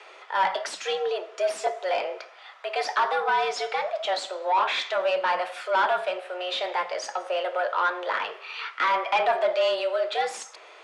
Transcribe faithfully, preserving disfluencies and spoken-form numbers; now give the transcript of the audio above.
uh, extremely disciplined, because otherwise you can be just washed away by the flood of information that is available online, and end of the day you will just